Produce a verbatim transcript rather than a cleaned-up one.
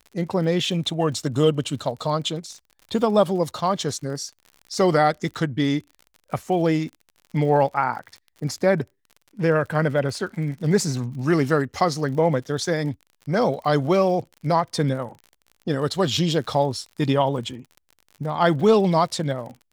inclination towards the good, which we call conscience, to the level of consciousness so that it could be a fully moral act. Instead, they're kind of at a certain, and this is a really very puzzling moment, they're saying, no, I will not to know. You know, it's what Zizek calls ideology. No, I will not to know.